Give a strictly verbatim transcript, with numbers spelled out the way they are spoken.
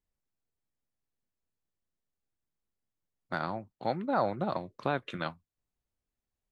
Não, como não? Não, claro que não.